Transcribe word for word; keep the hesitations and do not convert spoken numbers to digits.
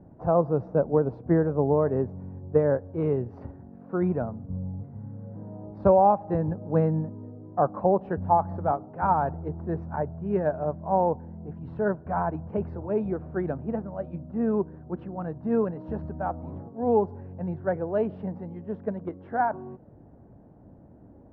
tells us that where the Spirit of the Lord is, there is freedom. So often when our culture talks about God, it's this idea of, oh, if you serve God, He takes away your freedom. He doesn't let you do what you want to do, and it's just about these rules and these regulations, and you're just going to get trapped.